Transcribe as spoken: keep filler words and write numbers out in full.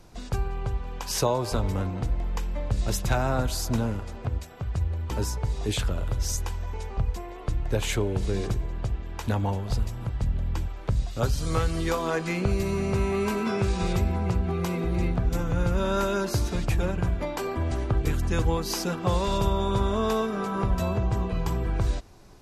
سازم من از ترس نه از عشق است، در شوق نمازم از من یا علی هست تا کرم ریخت قصه ها